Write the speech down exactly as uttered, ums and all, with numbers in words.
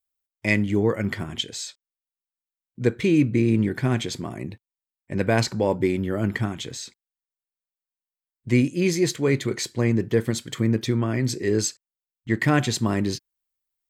and your unconscious. The P being your conscious mind, and the basketball being your unconscious. The easiest way to explain the difference between the two minds is your conscious mind is